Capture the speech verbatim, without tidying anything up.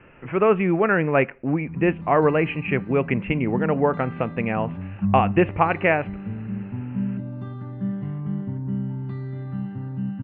For those of you wondering, like, we this our relationship will continue. We're going to work on something else. Uh, this podcast